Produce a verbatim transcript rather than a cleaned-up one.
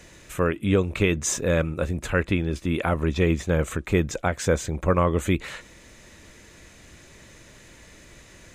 for young kids. Um, I think thirteen is the average age now for kids accessing pornography.